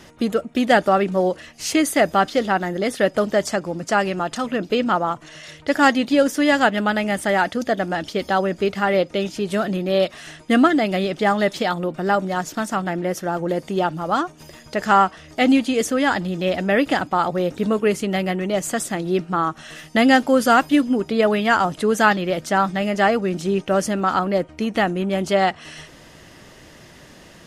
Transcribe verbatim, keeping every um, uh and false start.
ပြီးပြီးသက်သွားပြီမို့ရှေ့ဆက်ဘာဖြစ်လာနိုင်တယ်လဲဆိုတဲ့သုံးသပ်ချက်ကိုမကြခင်မှာထောက်လွှင့်ပေးမှာပါတခါဒီတရုတ်အစိုးရကမြန်မာနိုင်ငံဆိုင်ရာအထူးသံတမန်အဖြစ်တာဝန်ပေးထားတဲ့တိန်ရှီကျွန်းအနေနဲ့မြန်မာနိုင်ငံရဲ့အပြောင်းအလဲဖြစ်အောင်လို့ဘယ်လောက်များစွမ်းဆောင်နိုင်မလဲဆိုတာကိုလည်းသိရမှာပါတခါ N U G အစိုးရအနေနဲ့ American အပါအဝင်ဒီမိုကရေစီနိုင်ငံတွေနဲ့ဆက်ဆံရေးမှာနိုင်ငံကိုစားပြုမှုတရားဝင်ရအောင်စ조사နေတဲ့အကြောင်းနိုင်ငံခြားရေးဝန်ကြီးဒေါ်စင်မအောင်နဲ့တီးသန့်မေးမြန်းချက်